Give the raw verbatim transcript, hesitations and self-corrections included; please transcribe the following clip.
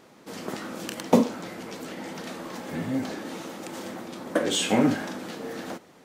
And this one